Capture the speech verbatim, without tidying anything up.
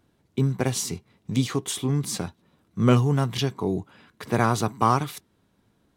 impresi, východ slunce, mlhu nad řekou, která za pár